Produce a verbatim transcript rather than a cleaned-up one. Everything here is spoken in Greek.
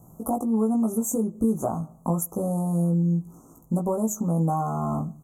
κάτι που μπορεί να μας δώσει ελπίδα, ώστε να μπορέσουμε να